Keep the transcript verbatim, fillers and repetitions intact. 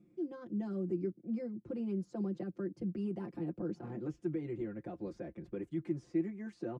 you not know that you're you're putting in so much effort to be that kind of person? All right, let's debate it here in a couple of seconds. But if you consider yourself